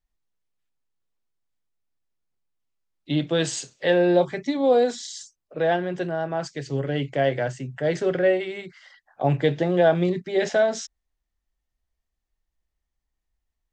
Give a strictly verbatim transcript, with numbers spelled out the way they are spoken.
Y pues el objetivo es realmente nada más que su rey caiga. Si cae su rey, aunque tenga mil piezas,